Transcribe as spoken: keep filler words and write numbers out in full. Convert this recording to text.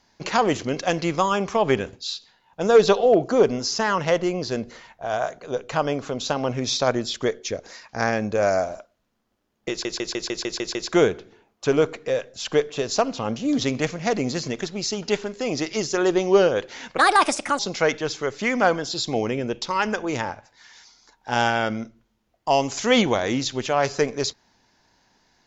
encouragement and divine providence. And those are all good and sound headings and uh, coming from someone who's studied Scripture. And uh, it's, it's, it's, it's, it's, it's, it's good to look at Scripture sometimes using different headings, isn't it? Because we see different things. It is the living Word. But I'd like us to concentrate just for a few moments this morning in the time that we have um, on three ways which I think this